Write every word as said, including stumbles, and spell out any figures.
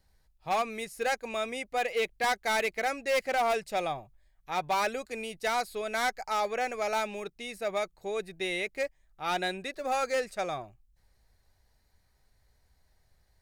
हम मिस्रक ममी पर एकटा कार्यक्रम देखि रहल छलहुँ आ बालुक नीचाँ सोनाक आवरणवला मूर्तिसभक खोज देखि आनन्दित भऽ गेल छलहुँ।